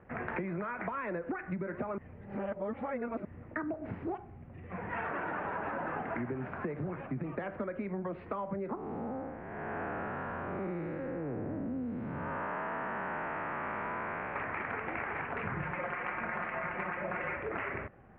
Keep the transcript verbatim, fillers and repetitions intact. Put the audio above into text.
He's not buying it. You better tell him. I've been sick. You've been sick. You think that's going to keep him from stomping you?